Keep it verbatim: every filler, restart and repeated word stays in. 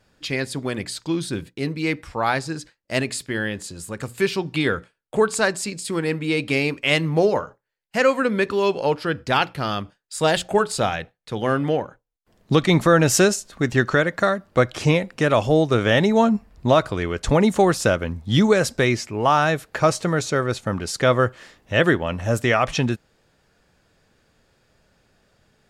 Chance to win exclusive N B A prizes and experiences like official gear, courtside seats to an N B A game, and more. Head over to MichelobUltra.com slash courtside to learn more. Looking for an assist with your credit card but can't get a hold of anyone? Luckily, with twenty-four seven U S-based live customer service from Discover, everyone has the option to